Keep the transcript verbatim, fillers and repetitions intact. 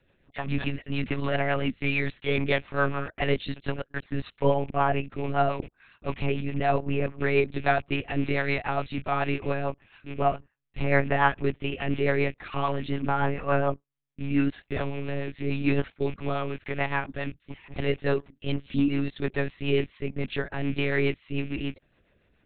And you can you can literally see your skin get firmer, and it just delivers this full body glow. Okay, you know we have raved about the Undaria Algae Body Oil. Well, pair that with the Undaria Collagen Body Oil. Usefulness, a youthful glow is going to happen, and it's infused with Osea's signature Undaria seaweed.